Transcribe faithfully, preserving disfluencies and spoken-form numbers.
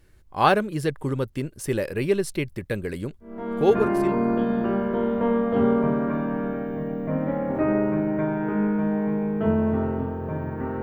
RMZ குழுமத்தின் சில real estate திட்டங்களையும் கோஒர்க்ஸில்